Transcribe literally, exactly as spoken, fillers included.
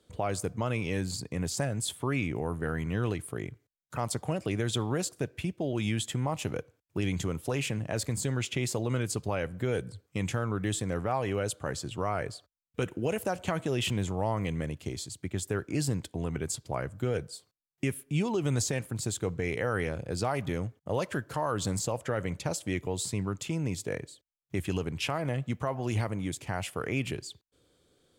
implies that money is, in a sense, free or very nearly free. Consequently, there's a risk that people will use too much of it, leading to inflation as consumers chase a limited supply of goods, in turn reducing their value as prices rise. But what if that calculation is wrong in many cases because there isn't a limited supply of goods? If you live in the San Francisco Bay Area, as I do, electric cars and self-driving test vehicles seem routine these days. If you live in China, you probably haven't used cash for ages.